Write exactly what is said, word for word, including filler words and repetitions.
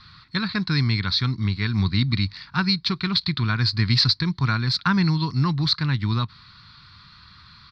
El agente de inmigración Miguel Mudibri ha dicho que los titulares de visas temporales a menudo no buscan ayuda